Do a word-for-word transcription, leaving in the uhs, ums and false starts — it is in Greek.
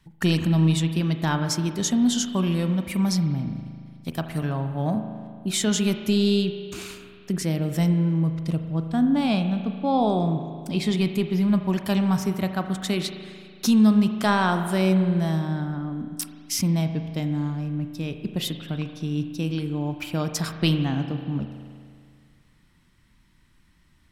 κλικ νομίζω και η μετάβαση, γιατί όσο ήμουν στο σχολείο ήμουν πιο μαζεμένη. Για κάποιο λόγο. Ίσως γιατί, δεν ξέρω, δεν μου επιτρεπόταν, ναι, να το πω. Ίσως γιατί επειδή ήμουν πολύ καλή μαθήτρια, κάπως, ξέρεις, κοινωνικά δεν συνέπεπτε να είμαι και υπερσεξουαλική και λίγο πιο τσαχπίνα, να το πούμε.